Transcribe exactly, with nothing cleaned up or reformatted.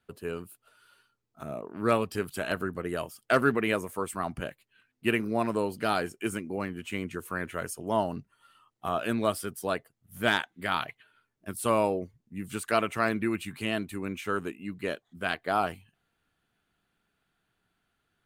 relative, uh, relative to everybody else. Everybody has a first round pick. Getting one of those guys isn't going to change your franchise alone, uh, unless it's like that guy. And so you've just got to try and do what you can to ensure that you get that guy.